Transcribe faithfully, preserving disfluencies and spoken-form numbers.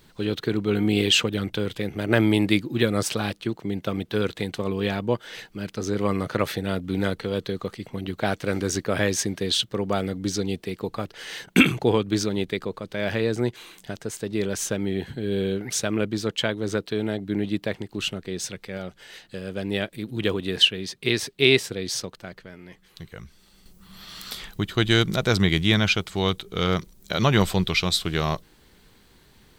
hogy ott körülbelül mi és hogyan történt, mert nem mindig ugyanazt látjuk, mint ami történt valójában, mert azért vannak rafinált bűnelkövetők, akik mondjuk átrendezik a helyszínt és próbálnak bizonyítékokat, kohott bizonyítékokat elhelyezni. Hát ezt egy éles szemű szemlebizottság vezetőnek, bűnügyi technikusnak észre kell vennie, úgy, ahogy észre is, ész, észre is szokták venni. Igen. Úgyhogy hát ez még egy ilyen eset volt. Nagyon fontos az, hogy a